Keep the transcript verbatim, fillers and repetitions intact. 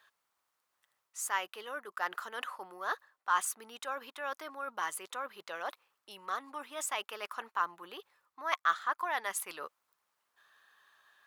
চাইকেলৰ দোকানখনত সোমোৱা পাঁচ মিনিটৰ ভিতৰতে মোৰ বাজেটৰ ভিতৰত ইমান বঢ়িয়া চাইকেল এখন পাম বুলি মই আশা কৰা নাছিলোঁ।